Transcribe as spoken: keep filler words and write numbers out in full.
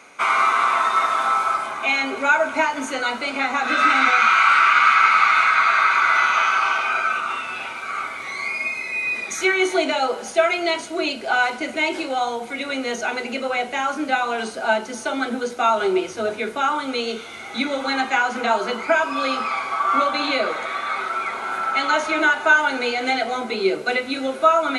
And Robert Pattinson, I think I have his number. Seriously, though, starting next week, uh, to thank you all for doing this, I'm going to give away one thousand dollars uh, to someone who is following me. So if you're following me, you will win one thousand dollars. It probably will be you. Unless you're not following me, and then it won't be you. But if you will follow me,